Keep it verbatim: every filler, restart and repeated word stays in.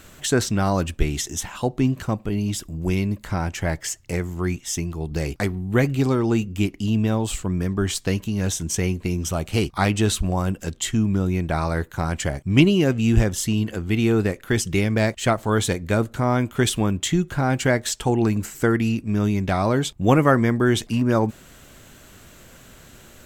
Access knowledge base is helping companies win contracts every single day. I regularly get emails from members thanking us and saying things like, hey, I just won a two million dollars contract. Many of you have seen a video that Chris Damback shot for us at GovCon. Chris won two contracts totaling thirty million dollars. One of our members emailed